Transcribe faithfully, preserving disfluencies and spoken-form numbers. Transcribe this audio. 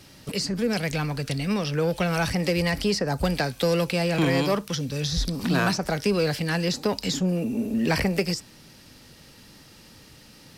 Es el primer reclamo que tenemos. Luego cuando la gente viene aquí se da cuenta de todo lo que hay alrededor, uh-huh. pues entonces es claro. más atractivo y al final esto es un la gente que